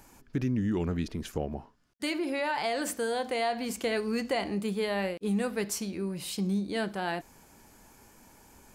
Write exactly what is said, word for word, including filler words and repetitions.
ved de nye undervisningsformer. Det vi hører alle steder, det er, at vi skal uddanne de her innovative genier, der